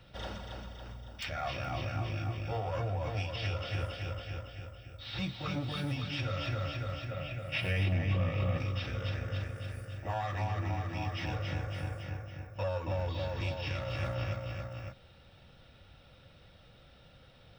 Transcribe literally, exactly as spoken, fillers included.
Challenge for feature. Sequence feature. Chamber feature. Body feature. Bubbles feature.